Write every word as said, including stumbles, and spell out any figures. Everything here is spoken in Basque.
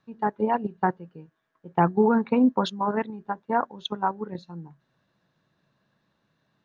Postmodernitatea litzateke, eta Guggenheim postmodernitatea oso labur esanda.